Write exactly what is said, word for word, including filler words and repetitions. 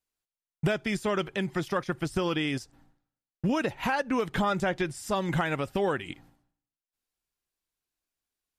that these sort of infrastructure facilities would had to have contacted some kind of authority.